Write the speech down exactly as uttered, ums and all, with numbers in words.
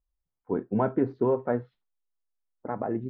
Foi. Uma pessoa faz trabalho de